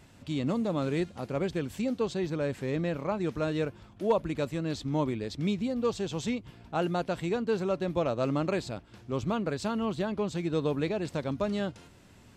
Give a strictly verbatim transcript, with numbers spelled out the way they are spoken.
Aquí en Onda Madrid, a través del ciento seis de la F M, Radio Player u aplicaciones móviles, midiéndose, eso sí, al matagigantes de la temporada, al Manresa. Los manresanos ya han conseguido doblegar esta campaña